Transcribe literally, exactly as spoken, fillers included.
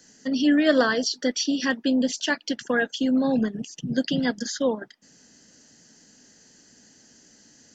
and he realized that he had been distracted for a few moments looking at the sword.